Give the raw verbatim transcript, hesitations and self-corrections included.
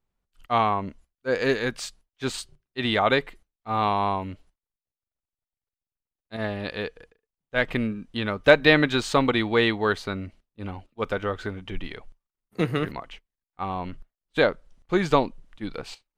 Um, it, it's just idiotic. Um, and it, that can, you know, that damages somebody way worse than, you know, what that drug's going to do to you, mm-hmm. pretty much. Um, so yeah, please don't do this.